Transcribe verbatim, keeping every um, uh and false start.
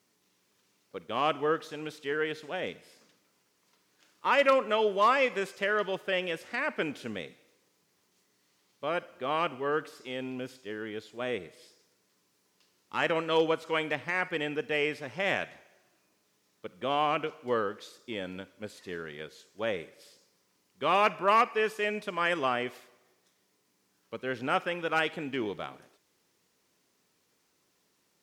But God works in mysterious ways. I don't know why this terrible thing has happened to me, but God works in mysterious ways. I don't know what's going to happen in the days ahead, but God works in mysterious ways. God brought this into my life, but there's nothing that I can do about it.